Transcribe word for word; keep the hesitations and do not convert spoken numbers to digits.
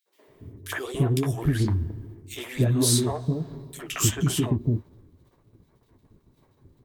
plus rien pour lui, et lui annonçant que tout ce que son